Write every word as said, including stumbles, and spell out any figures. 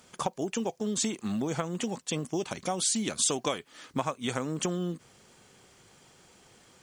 確保中國公司唔會向中國政府提交私人數據。默克爾向中